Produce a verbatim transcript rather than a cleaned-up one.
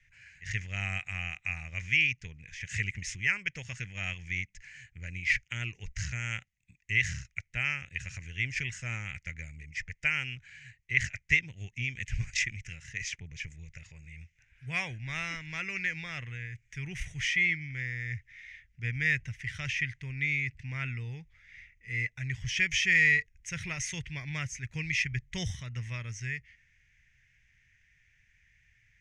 החברה הערבית, או חלק מסוים בתוך החברה הערבית, ואני אשאל אותך איך אתה, איך החברים שלך, אתה גם משפטן, איך אתם רואים את מה שמתרחש פה בשבועות האחרונים? וואו, מה, מה לא נאמר? טירוף חושים, באמת, הפיכה שלטונית, מה לא? אני חושב שצריך לעשות מאמץ לכל מי שבתוך הדבר הזה,